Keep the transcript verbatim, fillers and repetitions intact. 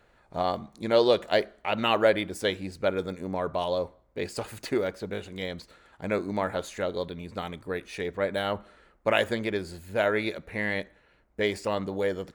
Um, you know, look, I, I'm not ready to say he's better than Oumar Ballo based off of two exhibition games. I know Oumar has struggled and he's not in great shape right now, but I think it is very apparent based on the way that the